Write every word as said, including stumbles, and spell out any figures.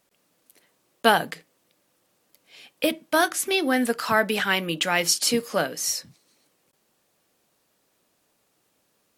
Bug. It bugs me when the car behind me drives too close.